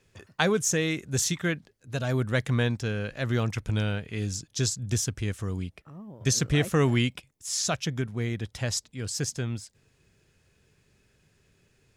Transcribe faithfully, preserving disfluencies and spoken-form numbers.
I would say the secret that I would recommend to every entrepreneur is just disappear for a week. Oh, disappear like for that. a week. It's such a good way to test your systems.